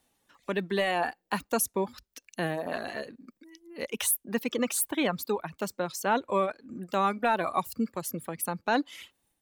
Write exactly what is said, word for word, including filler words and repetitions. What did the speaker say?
Og det ble etterspurt, eh, det fikk en ekstremt stor etterspørsel, og Dagbladet og Aftenposten for eksempel